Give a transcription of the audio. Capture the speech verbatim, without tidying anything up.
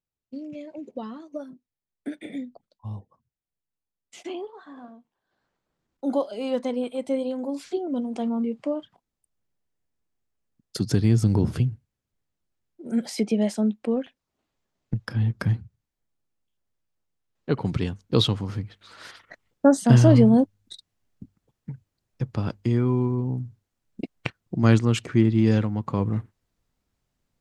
Minha, um koala? Koala. Sei lá. Um go- eu, teria, eu teria um golfinho, mas não tenho onde o pôr. Tu terias um golfinho? Se eu tivesse onde pôr. Ok, ok. Eu compreendo. Eles são fofinhos. Não são, são Ah, violentos. epá, eu. O mais longe que eu iria era uma cobra.